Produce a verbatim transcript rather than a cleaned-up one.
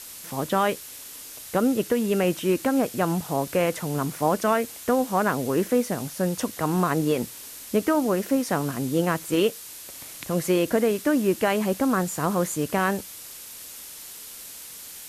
火災。咁亦都意味住今日任何嘅叢林火災都可能會非常迅速咁蔓延，亦都會非常難以遏止。同時，佢哋亦都預計喺今晚稍後時間